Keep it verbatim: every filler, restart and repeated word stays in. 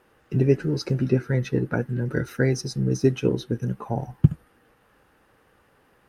Individuals can be differentiated by the number of phrases and residuals within a call.